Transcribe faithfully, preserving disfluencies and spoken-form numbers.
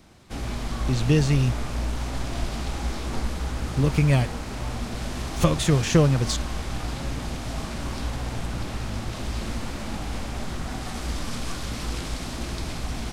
is busy looking at folks who are showing up at school.